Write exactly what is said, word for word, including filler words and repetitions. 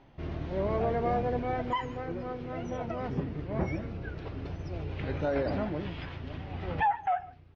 Ahí está ya.